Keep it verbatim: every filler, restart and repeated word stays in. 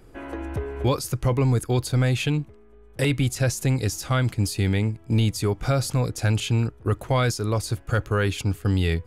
What's the problem with automation? A B testing is time-consuming, needs your personal attention, requires a lot of preparation from you.